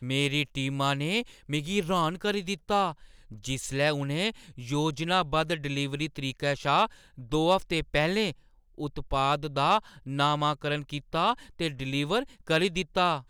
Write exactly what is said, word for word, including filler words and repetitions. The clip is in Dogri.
मेरी टीमा ने मिगी र्‌हान करी दित्ता जिसलै उ'नें योजनाबद्ध डलीवरी तरीका शा दो हफ्ते पैह्‌लें उत्पाद दा नामांकन कीता ते डलीवर करी दित्ता।